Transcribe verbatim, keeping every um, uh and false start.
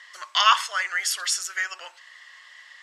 Some offline resources available.